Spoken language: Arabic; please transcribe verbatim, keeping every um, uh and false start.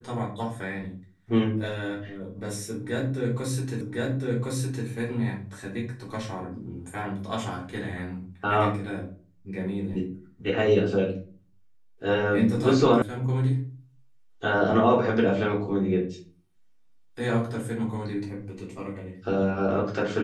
طبعا تحفة يعني. مم. آه بس بجد قصة بجد قصة الفيلم يعني تخليك تقشعر، فعلا بتقشعر كده يعني، حاجة اه، كده جميلة دي, يعني. دي حقيقة فعلا. آه انت طيب بص هو انا افلام كوميدي؟ آه انا اه بحب الافلام الكوميدي جدا. ايه اكتر فيلم كوميدي بتحب تتفرج عليه؟ آه اكتر